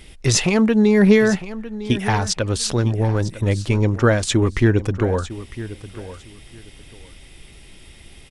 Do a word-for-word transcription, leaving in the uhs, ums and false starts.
"Is Hamden near here?" he asked of a slim woman in a gingham dress who appeared at the door.